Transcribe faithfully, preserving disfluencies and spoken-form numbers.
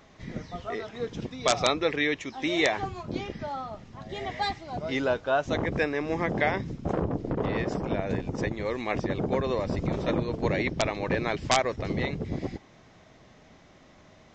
Pasando, eh, el río Chutía. pasando el río Chutía. Y la casa que tenemos acá es la del señor Marcial Córdoba, así que un saludo por ahí para Morena Alfaro también.